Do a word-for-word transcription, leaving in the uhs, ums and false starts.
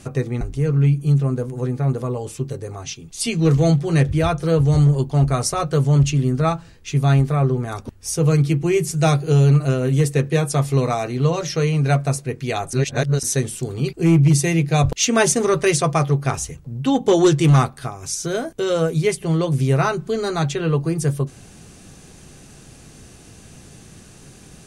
terminul șantierului intră undeva, vor intra undeva la o sută de mașini. Sigur, vom pune piatră, vom concasată, vom cilindra și va intra lumea acolo. Să vă închipuiți dacă este piața Florarilor și o iei în dreapta spre piață, sens unic, îi biserica și mai sunt vreo trei sau patru case. După ultima casă este un loc viran până în acele locuințe făcute.